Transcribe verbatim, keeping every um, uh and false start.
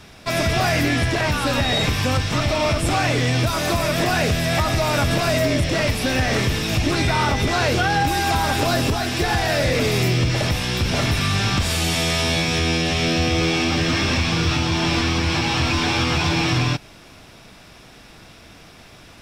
Play these games today. I'm gonna play. I'm gonna play. I'm gonna play these games today. We gotta play. We gotta play. Play games.